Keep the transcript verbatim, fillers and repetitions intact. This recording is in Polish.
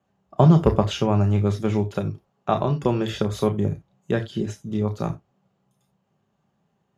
Ona popatrzyła na niego z wyrzutem, a on pomyślał sobie, jaki jest idiota.